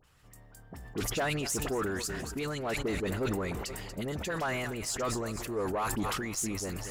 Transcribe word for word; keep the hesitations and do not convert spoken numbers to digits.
With Chinese supporters feeling like they've been hoodwinked, and Inter Miami struggling through a rocky preseason,